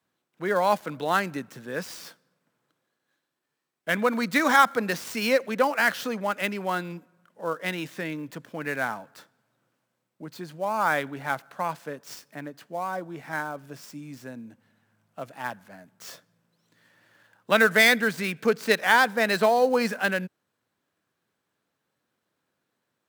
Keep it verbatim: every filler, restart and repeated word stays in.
We are often blinded to this. And when we do happen to see it, we don't actually want anyone or anything to point it out, which is why we have prophets, and it's why we have the season of Advent. Leonard van der Zee puts it, Advent is always an